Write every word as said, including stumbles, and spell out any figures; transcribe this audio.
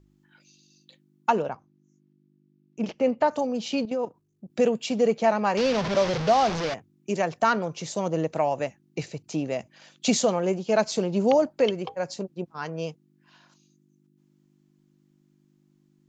Allora, il tentato omicidio per uccidere Chiara Marino per overdose, in realtà non ci sono delle prove effettive. Ci sono le dichiarazioni di Volpe e le dichiarazioni di Magni.